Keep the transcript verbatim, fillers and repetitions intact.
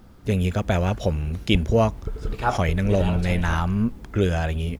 อย่างนี้ก็แปลว่าผมกินพวกหอยนางรมในน้ำเกลืออะไรอย่างนี้